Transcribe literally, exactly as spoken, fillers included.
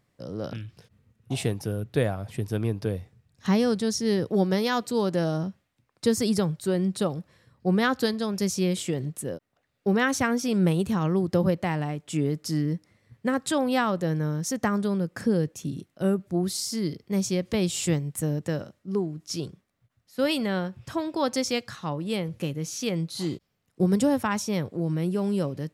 择了、嗯、你选择对啊，选择面对。还有就是我们要做的就是一种尊重，我们要尊重这些选择，我们要相信每一条路都会带来觉知。那重要的呢是当中的课题，而不是那些被选择的路径。所以呢，通过这些考验给的限制，我们就会发现我们拥有的